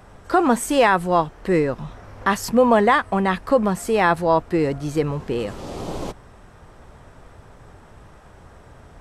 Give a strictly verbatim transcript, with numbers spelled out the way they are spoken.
Commencer à avoir peur. À ce moment-là, on a commencé à avoir peur, disait mon père.